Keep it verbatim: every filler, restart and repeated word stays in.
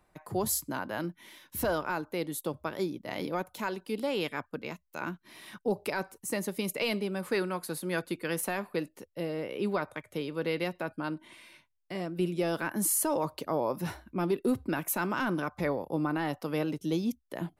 kostnaden för allt det du stoppar i dig och att kalkylera på detta. Och att sen så finns det en dimension också som jag tycker är särskilt eh, oattraktiv, och det är detta att man eh, vill göra en sak av, man vill uppmärksamma andra på om man äter väldigt lite.